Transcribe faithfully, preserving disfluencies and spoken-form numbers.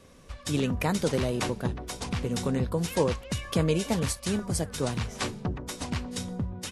y el encanto de la época, pero con el confort que ameritan los tiempos actuales.